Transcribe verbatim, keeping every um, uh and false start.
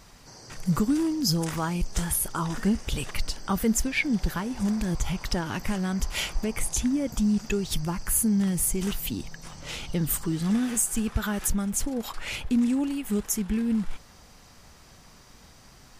Grün, soweit das Auge blickt. Auf inzwischen dreihundert Hektar Ackerland wächst hier die durchwachsene Silphie. Im Frühsommer ist sie bereits mannshoch, im Juli wird sie blühen.